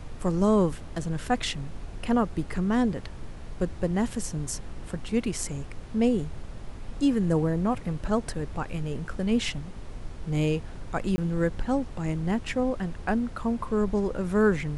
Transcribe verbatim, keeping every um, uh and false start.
For love as an affection cannot be commanded, but beneficence for duty's sake may, even though we are not impelled to it by any inclination, nay, are even repelled by a natural and unconquerable aversion